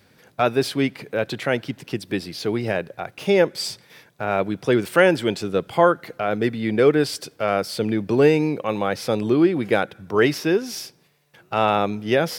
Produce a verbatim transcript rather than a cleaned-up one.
uh, this week uh, to try and keep the kids busy. So we had uh, camps, uh, we played with friends, went to the park. Uh, maybe you noticed uh, some new bling on my son Louis. We got braces. Um, yes,